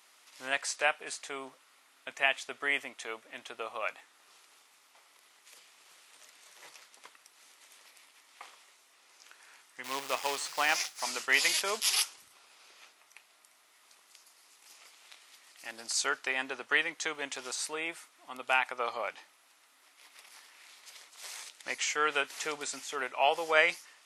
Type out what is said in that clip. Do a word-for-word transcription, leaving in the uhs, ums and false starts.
The next step is to attach the breathing tube into the hood. Remove the hose clamp from the breathing tube and insert the end of the breathing tube into the sleeve on the back of the hood. Make sure the tube is inserted all the way